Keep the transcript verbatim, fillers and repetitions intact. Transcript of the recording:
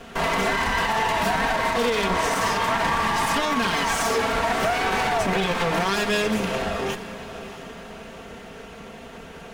It is so nice to be at the Ryman